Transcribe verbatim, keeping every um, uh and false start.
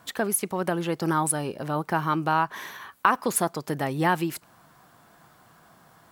Vy ste povedali, že je to naozaj veľká hanba. Ako sa to teda javí v